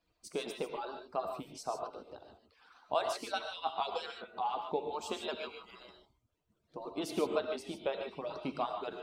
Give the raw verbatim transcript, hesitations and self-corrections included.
इसका इस्तेमाल काफी साबित होता है। और इसके अलावा अगर आपको मोशन लगे हुए हैं तो इसके ऊपर इसकी पहली खुराक की काम करती है।